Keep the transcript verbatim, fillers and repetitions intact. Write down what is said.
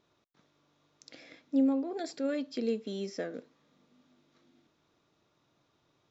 не могу настроить телевизор